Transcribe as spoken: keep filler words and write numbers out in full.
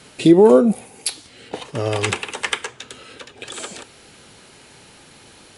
keyboard. Um,